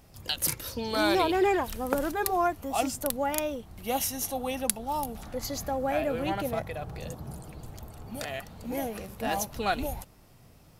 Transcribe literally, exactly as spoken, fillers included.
That's plenty. No, no, no, no. A little bit more. This I'm, is the way. Yes, it's the way to blow. This is the way right, to we weaken it. We want to fuck it up good. There. There you go. That's plenty. More.